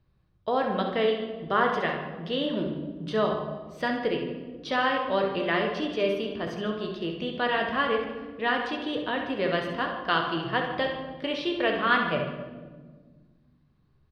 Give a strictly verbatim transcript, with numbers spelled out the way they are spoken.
और मकई, बाजरा, गेहूँ, जौ, संतरे, चाय और इलायची जैसी फसलों की खेती पर आधारित राज्य की अर्थव्यवस्था काफी हद तक कृषि प्रधान है।